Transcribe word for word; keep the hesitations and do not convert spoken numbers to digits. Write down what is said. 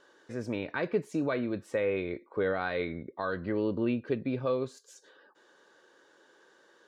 This is me. I could see why you would say Queer Eye arguably could be hosts.